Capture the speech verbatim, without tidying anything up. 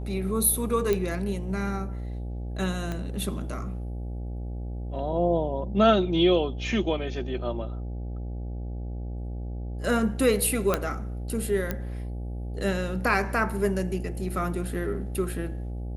比如说苏州的园林呐、呃什么的。哦，那你有去过那些地方吗？嗯、对，去过的，就是呃大大部分的那个地方就是就是